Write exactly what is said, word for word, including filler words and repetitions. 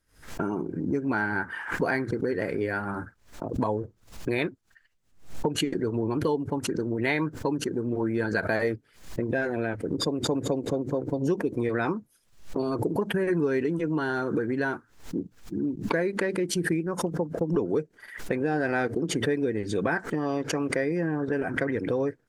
uh, nhưng mà vợ anh thì với lại uh, bầu nghén, không chịu được mùi mắm tôm, không chịu được mùi nem, không chịu được mùi uh, giả cày, thành ra là, là cũng không không không không không không giúp được nhiều lắm. Uh, cũng có thuê người đấy, nhưng mà bởi vì là cái cái cái chi phí nó không không không đủ ấy, thành ra là, là cũng chỉ thuê người để rửa bát uh, trong cái uh, giai đoạn cao điểm thôi.